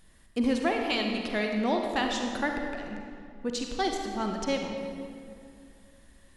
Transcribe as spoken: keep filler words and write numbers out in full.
In his right hand he carried an old-fashioned carpet-bag, which he placed upon the table.